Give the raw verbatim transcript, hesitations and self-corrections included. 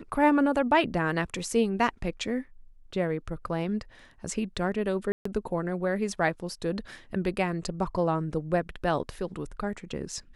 cram another bite down after seeing that picture," Jerry proclaimed, as he darted over to the corner where his rifle stood and began to buckle on the webbed belt filled with cartridges.